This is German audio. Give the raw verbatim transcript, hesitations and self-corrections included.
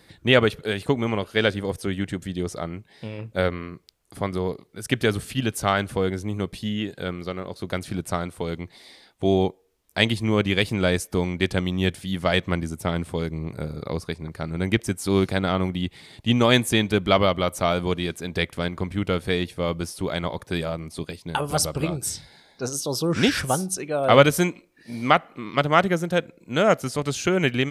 Nee, aber ich, ich gucke mir immer noch relativ oft so YouTube-Videos an. Mhm. Ähm, von so, es gibt ja so viele Zahlenfolgen, es ist nicht nur Pi, ähm, sondern auch so ganz viele Zahlenfolgen, wo eigentlich nur die Rechenleistung determiniert, wie weit man diese Zahlenfolgen äh, ausrechnen kann. Und dann gibt es jetzt so, keine Ahnung, die, die neunzehnte Blablabla-Zahl wurde jetzt entdeckt, weil ein Computer fähig war, bis zu einer Oktilliarden zu rechnen. Aber was bringt's? Das ist doch so schwanzegal. Aber das sind, Math- Mathematiker sind halt Nerds, das ist doch das Schöne, die leben